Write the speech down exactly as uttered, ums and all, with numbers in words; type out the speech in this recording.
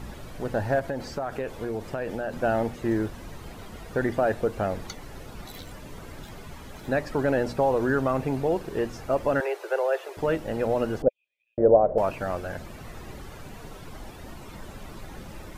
with a half inch socket, we will tighten that down to thirty-five foot-pounds. Next, we're going to install the rear mounting bolt. It's up underneath the ventilation plate, and you'll want to just make your lock washer on there.